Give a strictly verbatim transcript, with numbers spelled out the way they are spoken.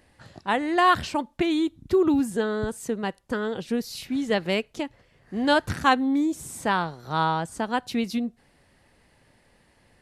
À l'Arche en pays toulousain, ce matin, je suis avec notre amie Sarah. Sarah, tu es une